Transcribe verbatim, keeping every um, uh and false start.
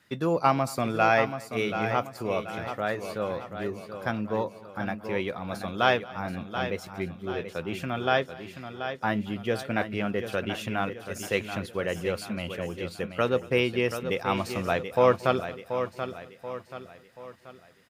You do Amazon Live, Amazon uh, you have two options, right? So you can go and activate your Amazon Live and, and basically do the traditional live, and you're just gonna be on the traditional sections where I just mentioned, which is the product pages, the Amazon Live portal,